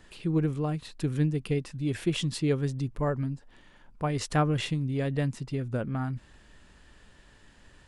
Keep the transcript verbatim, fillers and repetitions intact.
He would have liked to vindicate the efficiency of his department by establishing the identity of that man.